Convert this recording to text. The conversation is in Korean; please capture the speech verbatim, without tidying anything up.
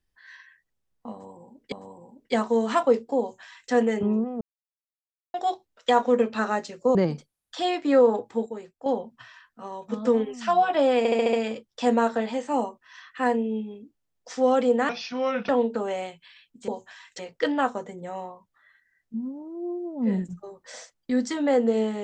어 어 야구하고 있고 저는 음. 한국 야구를 봐 가지고 네. 이제 케이비오 보고 있고 어 보통 아. 사월에 개막을 해서 한 구월이나 시월 정도에 이제 뭐 이제 끝나거든요. 음. 그래서 요즘에는